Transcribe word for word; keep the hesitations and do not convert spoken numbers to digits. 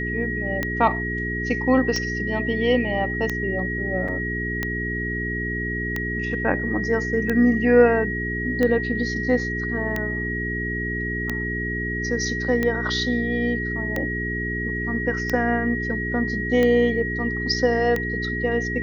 pub, mais enfin, c'est cool parce que c'est bien payé, mais après c'est un peu, euh... je sais pas comment dire, c'est le milieu euh, de la publicité, c'est très, euh... c'est aussi très hiérarchique. Enfin, il y a, y a plein de personnes qui ont plein d'idées, il y a plein de concepts, de trucs à respecter.